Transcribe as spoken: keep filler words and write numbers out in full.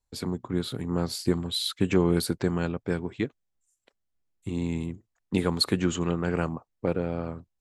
Es muy curioso y más, digamos, que yo veo ese tema de la pedagogía y digamos que yo uso un anagrama para